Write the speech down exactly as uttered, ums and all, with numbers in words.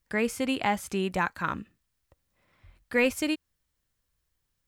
grace city s d dot com. Grace City